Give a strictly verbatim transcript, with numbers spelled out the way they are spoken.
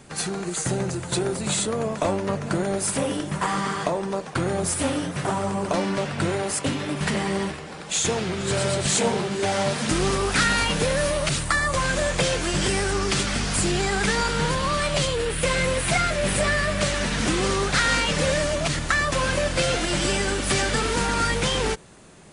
To the sands of Jersey Shore, all my girls say I, all my girls say oh, all my girls in the club, show me love, show me love. Ooh, I do, I wanna be with you till the morning sun, sun, sun. Ooh, I do, I wanna be with you till the morning.